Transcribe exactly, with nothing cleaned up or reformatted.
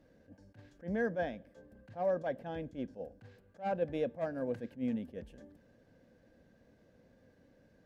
Premier Bank, powered by kind people, proud to be a partner with the Community Kitchen.